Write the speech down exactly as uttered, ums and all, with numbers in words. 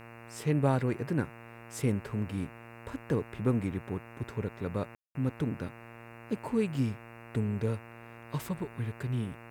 ꯁꯦꯟꯕꯥꯔꯣꯏ ꯑꯗꯨꯅ ꯁꯦꯟ-ꯊꯨꯝꯒꯤ ꯐꯠꯇꯕ ꯐꯤꯚꯝꯒꯤ ꯔꯤꯄꯣꯔꯠ ꯄꯨꯊꯣꯔꯛꯂꯕ ꯃꯇꯨꯡꯗ ꯑꯩꯈꯣꯏꯒꯤ ꯇꯨꯡꯗ ꯑꯐꯕ ꯑꯣꯏꯔꯛꯀꯅꯤ